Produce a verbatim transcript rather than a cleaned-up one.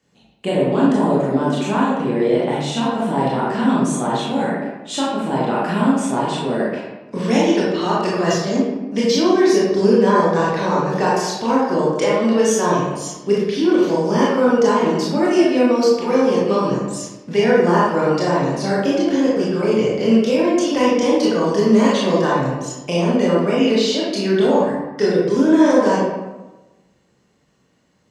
Get a one dollar per month trial period at shopify.com slash work. Shopify.com slash work. Ready to pop the question? The jewelers at Blue Nile dot com have got sparkle down to a science, with beautiful lab-grown diamonds worthy of your most brilliant moments. Their lab-grown diamonds are independently graded and guaranteed identical to natural diamonds, and they're ready to ship to your door. Go to Blue Nile dot com.